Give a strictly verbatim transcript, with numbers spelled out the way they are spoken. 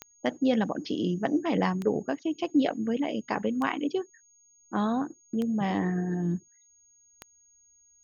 Tất nhiên là bọn chị vẫn phải làm đủ các trách trách nhiệm với lại cả bên ngoại nữa chứ. Đó, nhưng mà